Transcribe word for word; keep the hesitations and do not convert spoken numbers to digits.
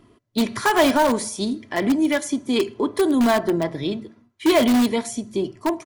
Il travaillera aussi à l'Université Autónoma de Madrid, puis à l'Université Complutense